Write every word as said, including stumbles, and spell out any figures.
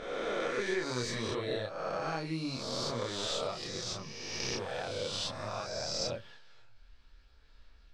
maybe somebody will start to get some out of it or something like that. So